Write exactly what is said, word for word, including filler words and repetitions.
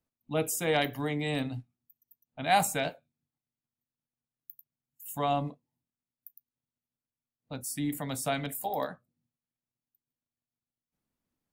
let's say I bring in an asset from, let's see, from assignment four.